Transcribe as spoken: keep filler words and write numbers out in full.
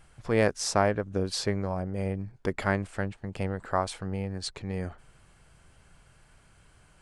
Hopefully at sight of the signal I made, the kind Frenchman came across from me in his canoe.